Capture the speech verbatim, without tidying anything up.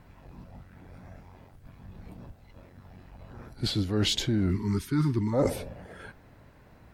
This is verse two. On the fifth of the month,